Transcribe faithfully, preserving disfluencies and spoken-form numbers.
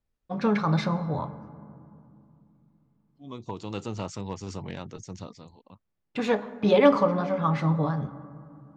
正常的生活，他们口中的正常生活是什么样的正常生活啊？就是别人口中的正常生活。